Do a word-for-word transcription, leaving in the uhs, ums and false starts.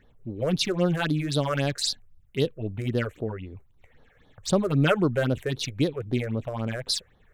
Once you learn how to use OnX, it will be there for you. Some of the member benefits you get with being with OnX